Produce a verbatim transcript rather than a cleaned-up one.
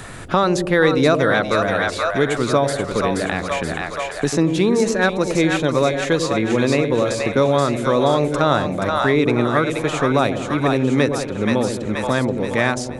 Hans carried the other apparatus, which was also put into action. This ingenious application of electricity would enable us to go on for a long time by creating an artificial light even in the midst of the most inflammable gases.